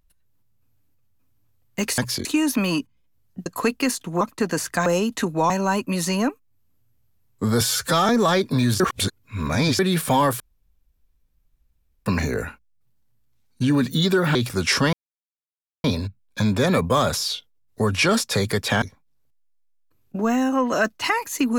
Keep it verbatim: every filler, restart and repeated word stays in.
Excuse me, the quickest walk to the Skyway to Skylight Museum? The Skylight Museum is pretty far from here. You would either take the train and then a bus, or just take a taxi. Well, a taxi would